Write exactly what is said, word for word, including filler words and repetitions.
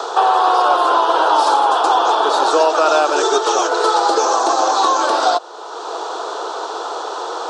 This is all about having a good time.